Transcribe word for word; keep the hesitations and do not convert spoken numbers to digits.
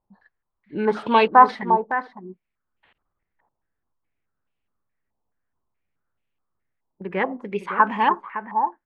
مش my passion. بجد بيسحبها.